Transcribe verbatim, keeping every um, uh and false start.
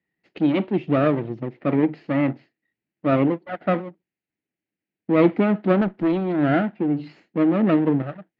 quinhentos dólares, aí ficaram oitocentos. E aí ele já tava... E aí tem um plano premium lá, que eles... eu não lembro nada.